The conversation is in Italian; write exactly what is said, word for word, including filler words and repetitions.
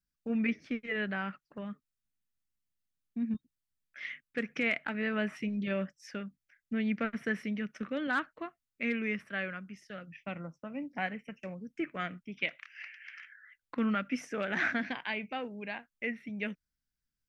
un bicchiere d'acqua. Mhm. Perché aveva il singhiozzo. Non gli passa il singhiozzo con l'acqua e lui estrae una pistola per farlo spaventare. Sappiamo tutti quanti che con una pistola hai paura e il singhiozzo.